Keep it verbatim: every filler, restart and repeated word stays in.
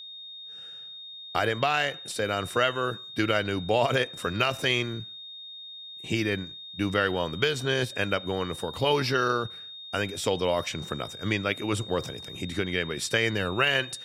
I didn't buy it. Stayed on forever. Dude I knew bought it for nothing. He didn't do very well in the business. End up going to foreclosure. I think it sold at auction for nothing. I mean, like, it wasn't worth anything. He couldn't get anybody to stay in there and rent.